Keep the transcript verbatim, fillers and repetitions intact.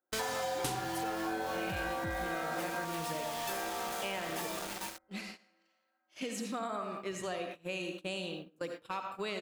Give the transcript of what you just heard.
And his mom is like, hey, Kane, like, pop quiz.